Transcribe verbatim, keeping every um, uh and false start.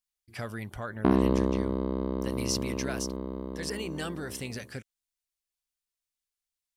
recovering partner that injured you that needs to be addressed. There's any number of things that could